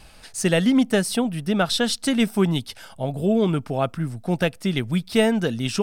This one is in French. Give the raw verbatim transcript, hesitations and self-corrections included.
C'est la limitation du démarchage téléphonique. En gros, on ne pourra plus vous contacter les week-ends, les jours